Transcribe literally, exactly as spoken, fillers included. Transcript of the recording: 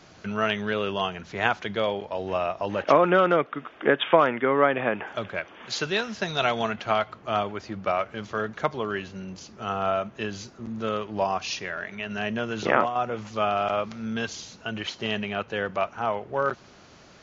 been running really long, and if you have to go, I'll uh, I'll let you. Oh no, no, it's fine. Go right ahead. Okay. So the other thing that I want to talk uh, with you about, for a couple of reasons, uh, is the loss sharing, and I know there's yeah. a lot of uh, misunderstanding out there about how it works.